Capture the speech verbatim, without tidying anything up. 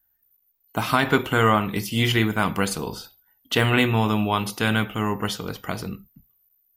The hypopleuron is usually without bristles; generally more than one sternopleural bristle is present.